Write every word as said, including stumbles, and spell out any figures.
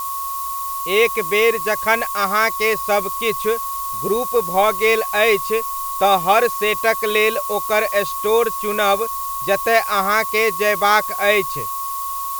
एक बेर जखन अहाँके सबकिछु ग्रुप भऽ गेल अछि तऽ हर सेटक लेल ओकर स्टोर चुनब जतय अहाँके जयबाक अछि।